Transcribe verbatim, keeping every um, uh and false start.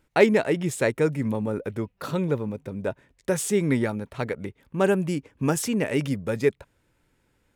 ꯑꯩꯅ ꯑꯩꯒꯤ ꯁꯥꯏꯀꯜꯒꯤ ꯃꯃꯜ ꯑꯗꯨ ꯈꯪꯂꯕ ꯃꯇꯝꯗ ꯇꯁꯦꯡꯅ ꯌꯥꯝꯅ ꯊꯥꯒꯠꯂꯤ ꯃꯔꯝꯗꯤ ꯃꯁꯤꯅ ꯑꯩꯒꯤ ꯕꯖꯦꯠ